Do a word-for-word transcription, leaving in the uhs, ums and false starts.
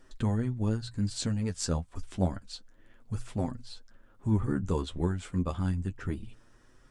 story was concerning itself with Florence, with Florence, who heard those words from behind the tree.